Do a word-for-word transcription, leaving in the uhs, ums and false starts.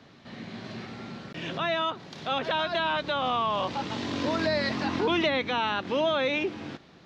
Ay, oh! Oh, shout out, oh! Huli! Huli ka, boy!